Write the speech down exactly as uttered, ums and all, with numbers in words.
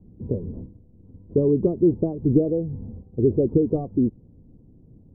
Okay, so we've got this back together. I guess I take off these